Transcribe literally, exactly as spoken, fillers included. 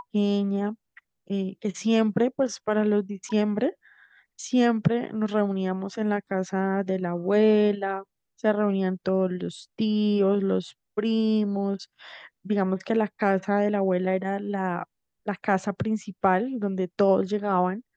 pequeña, eh, que siempre, pues para los diciembre, siempre nos reuníamos en la casa de la abuela, se reunían todos los tíos, los primos, digamos que la casa de la abuela era la, la casa principal donde todos llegaban